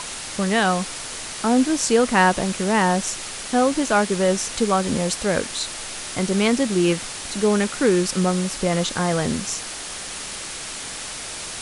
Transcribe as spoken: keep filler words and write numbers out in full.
For now, armed with steel cap and cuirass, held his arquebus to Laudonniere's throat, and demanded leave to go on a cruise among the Spanish islands.